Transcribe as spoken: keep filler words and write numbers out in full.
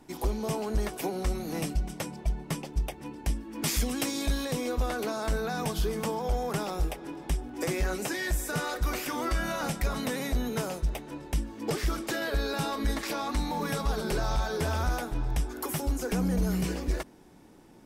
Ikwema unipuni Shulile ya malala wa shivona E anzisa kushula kamina Ushutela minchamu ya malala Kufunza kamina